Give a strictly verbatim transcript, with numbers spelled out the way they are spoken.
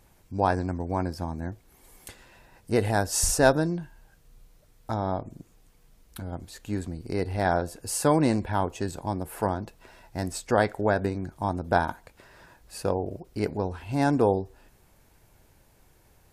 why the number one is on there. It has seven, um, uh, excuse me, it has sewn-in pouches on the front and strike webbing on the back. So it will handle